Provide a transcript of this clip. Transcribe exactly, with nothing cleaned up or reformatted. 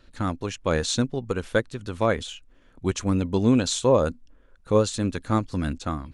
accomplished by a simple but effective device, which, when the balloonist saw it, caused him to compliment Tom.